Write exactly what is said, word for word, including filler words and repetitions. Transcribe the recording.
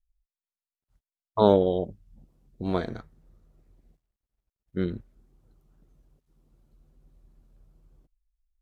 ああ、ほんまやな。うん。